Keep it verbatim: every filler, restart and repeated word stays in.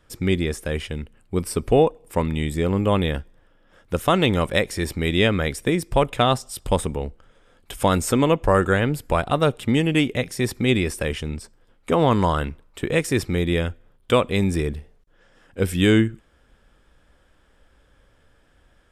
media station, with support from New Zealand On Air. The funding of Access Media makes these podcasts possible. To find similar programs by other community access media stations, go online to access media dot n z. If you